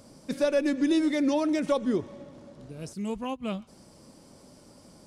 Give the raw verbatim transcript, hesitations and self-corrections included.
He said, and you believe you can, no one can stop you. There's no problem.